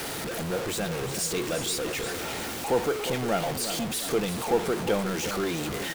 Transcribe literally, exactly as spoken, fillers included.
and representative of the state legislature. Corporate Kim Reynolds keeps putting corporate donors' greed